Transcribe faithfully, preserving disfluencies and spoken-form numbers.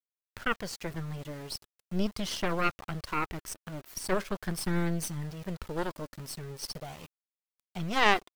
purpose-driven leaders need to show up on topics of social concerns and even political concerns today. And yet,